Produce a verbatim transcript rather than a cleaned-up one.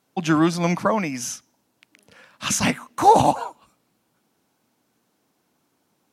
Jerusalem cronies. I was like, cool.